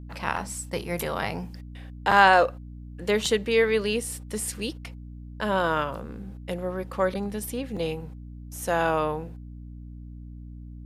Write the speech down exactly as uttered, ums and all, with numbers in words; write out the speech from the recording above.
podcasts that you're doing? Uh, there should be a release this week, um, and we're recording this evening. So